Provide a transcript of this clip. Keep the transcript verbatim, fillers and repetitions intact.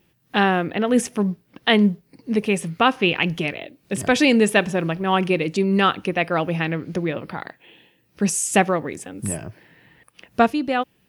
Um, and at least for in the case of Buffy, I get it. Especially yeah. in this episode, I'm like, no, I get it. Do not get that girl behind a, the wheel of a car for several reasons. Yeah. Buffy bails